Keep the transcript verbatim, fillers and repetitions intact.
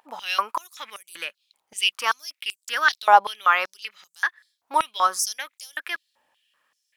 ভয়ংকৰ খবৰ দিলে যেতিয়া মই কেতিয়াও আঁতৰাব নোৱাৰে বুলি ভবা মোৰ বছজনক তেওঁলোকে